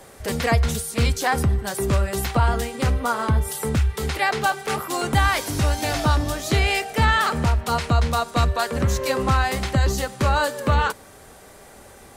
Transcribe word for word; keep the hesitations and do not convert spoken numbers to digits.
То трачу свій час на своє спалення мас. Треба похудать, бо нема мужика. Папа, папа, папа, подружки мають даже по два.